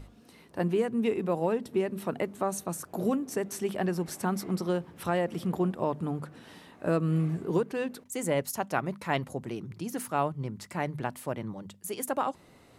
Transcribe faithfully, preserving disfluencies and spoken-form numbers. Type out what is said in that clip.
dann werden wir überrollt werden von etwas, was grundsätzlich an der Substanz unserer freiheitlichen Grundordnung ähm, rüttelt. Sie selbst hat damit kein Problem. Diese Frau nimmt kein Blatt vor den Mund. Sie ist aber auch